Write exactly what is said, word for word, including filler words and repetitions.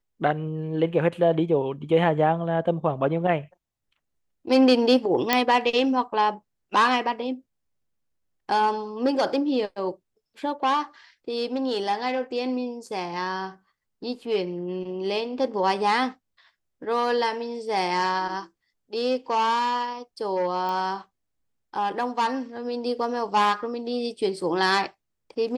Bạn lên kế hoạch là đi chỗ đi chơi Hà Giang là tầm khoảng bao nhiêu ngày? Mình định đi bốn ngày ba đêm hoặc là ba ngày ba đêm. Ờ, mình có tìm hiểu sơ qua thì mình nghĩ là ngày đầu tiên mình sẽ à, di chuyển lên thành phố Hà Giang, rồi là mình sẽ à, đi qua chỗ à, à, Đông Văn, rồi mình đi qua Mèo Vạc, rồi mình đi di chuyển xuống lại. Thì